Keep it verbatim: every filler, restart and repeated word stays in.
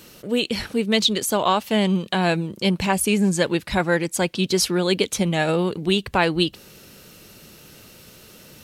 We, we've mentioned it so often um, in past seasons that we've covered. It's like you just really get to know week by week